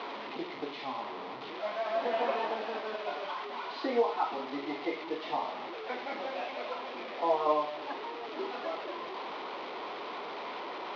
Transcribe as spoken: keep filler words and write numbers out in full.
Kick the child. See what happens if you kick the child. Oh.